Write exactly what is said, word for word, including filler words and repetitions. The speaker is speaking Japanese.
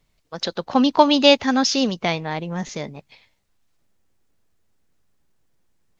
まあ、ちょっと込み込みで楽しいみたいのありますよね。